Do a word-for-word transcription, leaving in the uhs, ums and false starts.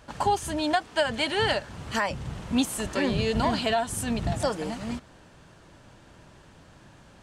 コースになったら出るミスというのを減らすみたいな、そうですね。